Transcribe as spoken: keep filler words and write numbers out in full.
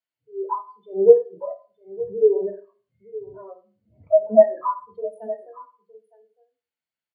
the oxygen would you get? Oxygen would you, you um, like you have an oxygen sensor, oxygen sensor,